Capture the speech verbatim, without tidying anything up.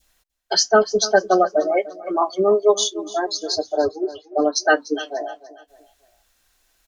Està al costat de la paret amb els noms dels soldats desapareguts de l'Estat d'Israel.